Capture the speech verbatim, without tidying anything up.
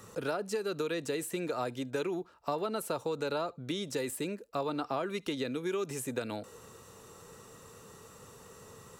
ರಾಜ್ಯದ ದೊರೆ ಜೈಸಿಂಗ್ ಆಗಿದ್ದರೂ, ಅವನ ಸಹೋದರ ಬಿ ಜೈಸಿಂಗ್ ಅವನ ಆಳ್ವಿಕೆಯನ್ನು ವಿರೋಧಿಸಿದನು.